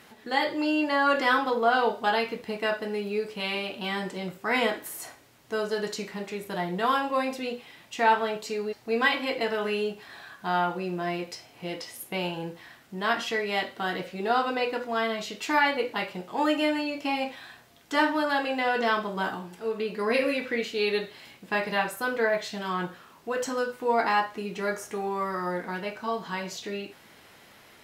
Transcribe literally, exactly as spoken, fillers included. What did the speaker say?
Let me know down below what I could pick up in the U K and in France. Those are the two countries that I know I'm going to be traveling to. We, we might hit Italy, uh, we might hit Spain. Not sure yet, but if you know of a makeup line I should try that I can only get in the U K, definitely let me know down below. It would be greatly appreciated if I could have some direction on what to look for at the drugstore, or are they called high street?